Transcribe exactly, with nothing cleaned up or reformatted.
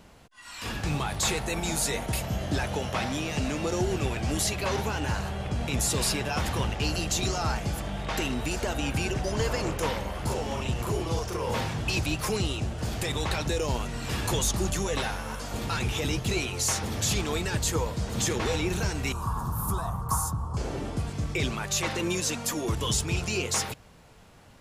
Machete Music, la compañía número uno en música urbana, en sociedad con A E G Live, te invita a vivir un evento como ningún otro. Ivy Queen, Tego Calderón, Cosculluela, Ángel y Cris, Chino y Nacho, Joel y Randy, Flex. El Machete Music Tour dos mil diez